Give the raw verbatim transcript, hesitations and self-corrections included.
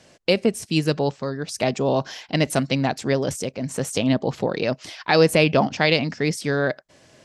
if it's feasible for your schedule and it's something that's realistic and sustainable for you. I would say don't try to increase your